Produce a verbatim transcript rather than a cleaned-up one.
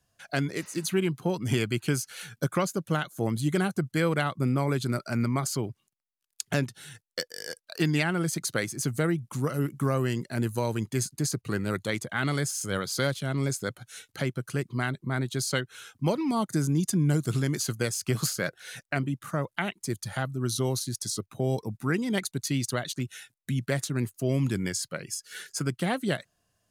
And it's it's really important here because across the platforms, you're going to have to build out the knowledge and the, and the muscle. And in the analytics space, it's a very grow, growing and evolving dis- discipline. There are data analysts, there are search analysts, there are pay-per-click man- managers. So modern marketers need to know the limits of their skill set and be proactive to have the resources to support or bring in expertise to actually be better informed in this space. So the caveat